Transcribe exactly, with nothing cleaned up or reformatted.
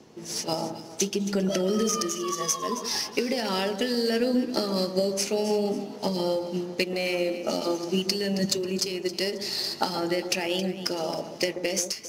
Uh, we can control this disease as well. ഇവിടെ ആളുകളെല്ലാവരും work from പിന്നെ വീട്ടിൽ നിന്ന് ജോലി ചെയ്തിട്ട് they are trying uh, their best